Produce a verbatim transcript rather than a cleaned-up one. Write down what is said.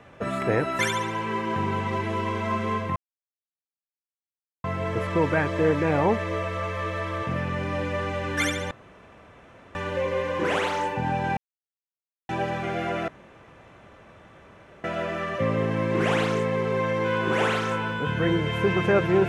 step. Let's go back there now. Let's bring Super Tails in.